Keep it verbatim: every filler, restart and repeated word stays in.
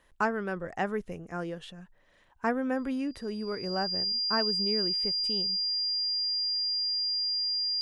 I remember everything, Alyosha. I remember you till you were eleven. I was nearly fifteen.